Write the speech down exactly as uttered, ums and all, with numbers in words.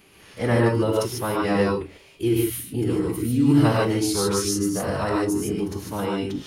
And I would love to find out if, you know, if you have any sources that I wasn't able to find